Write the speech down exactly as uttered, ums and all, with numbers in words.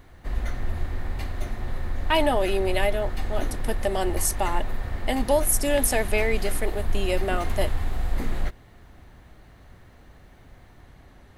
I know what you mean. I don't want to put them on the spot. And both students are very different with the amount that